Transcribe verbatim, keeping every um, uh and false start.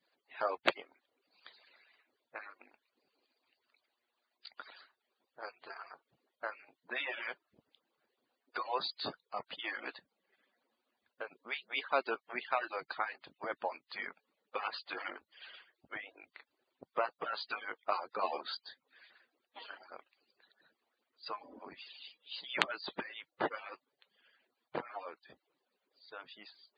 help him. Um, and, uh, and there, Ghost appeared, and we, we had a we had a kind of weapon to burst the ring, but burst the uh, Ghost. Uh, so he was very proud. proud. So he's